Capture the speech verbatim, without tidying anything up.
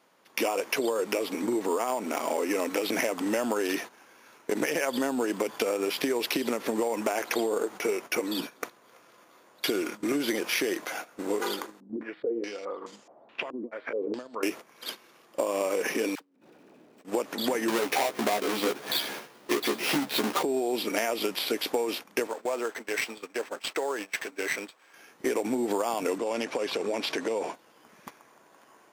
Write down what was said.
got it to where it doesn't move around now. You know, it doesn't have memory. It may have memory, but uh, the steel's keeping it from going back to where to to, to losing its shape. When you say uh, fiberglass has a memory, uh, in what what you're really talking about is that if it heats and cools, and as it's exposed to different weather conditions and different storage conditions, it'll move around. It'll go any place it wants to go.